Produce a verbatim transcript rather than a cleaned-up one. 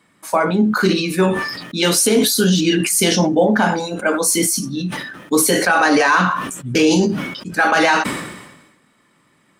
forma incrível, e eu sempre sugiro que seja um bom caminho para você seguir, você trabalhar bem e trabalhar